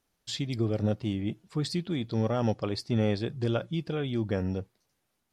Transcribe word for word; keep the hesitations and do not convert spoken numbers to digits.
Nei consigli governativi fu istituito un ramo palestinese della Hitlerjugend.